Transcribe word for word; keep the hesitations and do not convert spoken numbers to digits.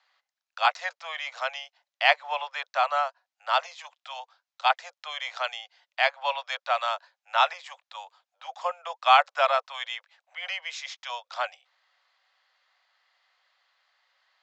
কাঠের তৈরি ঘানি এক বলদের টানা নালীযুক্ত কাঠের তৈরি ঘানি এক বলদের টানা নালীযুক্ত দুখণ্ড কাঠ দ্বারা তৈরি পিঁড়ি বিশিষ্ট ঘানি।